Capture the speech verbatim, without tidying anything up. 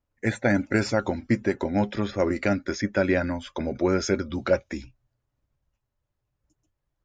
Esta empresa compite con otros fabricantes italianos como puede ser Ducati.